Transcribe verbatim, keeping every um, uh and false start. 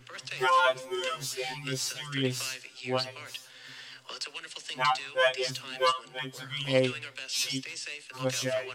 birthday is thirty-five years apart. Well, it's a wonderful thing to do at these times when we're all doing our best to stay safe and look out for one another.